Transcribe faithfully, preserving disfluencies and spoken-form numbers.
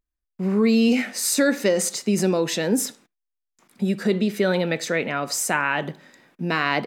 resurfaced these emotions. You could be feeling a mix right now of sad, mad,